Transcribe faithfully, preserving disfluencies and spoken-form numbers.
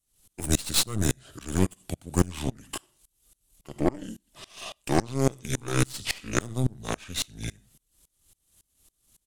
вместе с нами живет попугай-жулик, который тоже является членом нашей семьи.